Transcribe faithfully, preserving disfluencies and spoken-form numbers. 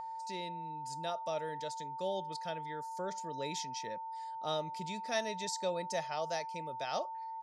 Justin's Nut Butter and Justin Gold was kind of your first relationship. Um, could you kind of just go into how that came about?